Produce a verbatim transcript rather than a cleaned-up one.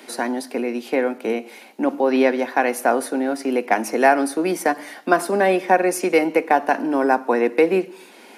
años que le dijeron que no podía viajar a Estados Unidos y le cancelaron su visa, más una hija residente, Cata, no la puede pedir.